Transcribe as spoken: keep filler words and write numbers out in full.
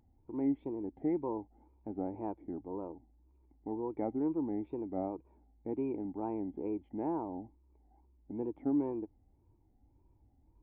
information in a table as I have here below, where we'll gather information about Eddie and Brian's age now, and then determine